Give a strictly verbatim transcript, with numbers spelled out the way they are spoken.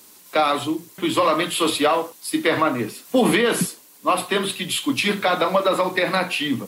caso o isolamento social se permaneça. Por vezes, nós temos que discutir cada uma das alternativas.